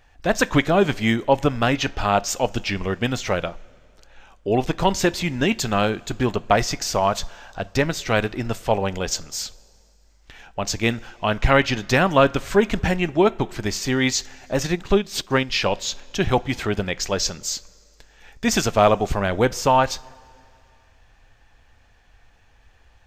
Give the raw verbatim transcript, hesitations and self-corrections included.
That's a quick overview of the major parts of the Joomla Administrator. All of the concepts you need to know to build a basic site are demonstrated in the following lessons. Once again, I encourage you to download the free companion workbook for this series, as it includes screenshots to help you through the next lessons. This is available from our website